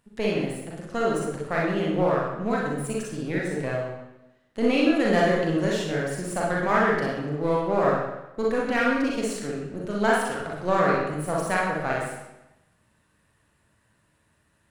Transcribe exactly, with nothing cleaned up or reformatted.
famous at the close of the Crimean War more than sixty years ago. The name of another English nurse who suffered martyrdom in the World War will go down into history with the luster of glory and self-sacrifice.